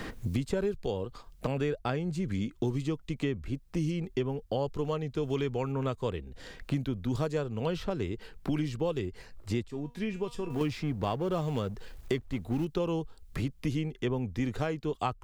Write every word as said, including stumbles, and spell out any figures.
বিচারের পর তাঁদের আইনজীবী অভিযোগটিকে ভিত্তিহীন এবং অপ্রমাণিত বলে বর্ণনা করেন, কিন্তু দু হাজার নয় সালে পুলিশ বলে যে চৌত্রিশ বছর বয়সী বাবর আহমদ একটি গুরুতর, ভিত্তিহীন এবং দীর্ঘায়িত